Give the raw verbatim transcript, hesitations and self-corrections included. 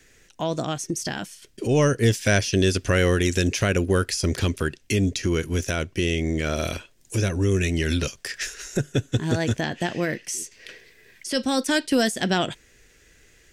all the awesome stuff. Or if fashion is a priority, then try to work some comfort into it without being, uh, without ruining your look. I like that. That works. So Paul, talk to us about